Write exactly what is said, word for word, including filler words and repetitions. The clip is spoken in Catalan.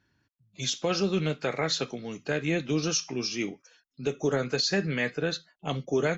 Disposa d'una terrassa comunitària d'ús exclusiu, de quaranta-set metres amb quaranta